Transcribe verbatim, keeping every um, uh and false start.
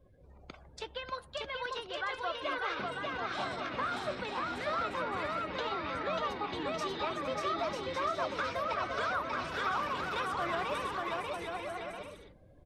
Chequemos que me voy a llevar copiada. ¡Vamos a superar! En las nuevas mochilas, mochilas, todo, hasta yo. Ahora en tres colores, colores, colores.